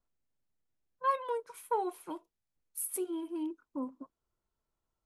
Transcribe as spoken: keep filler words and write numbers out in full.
Muito fofo. Sim, muito fofo.